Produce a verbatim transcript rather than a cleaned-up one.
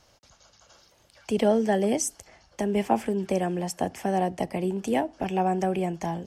Tirol de l'Est també fa frontera amb l'estat federat de Caríntia per la banda oriental.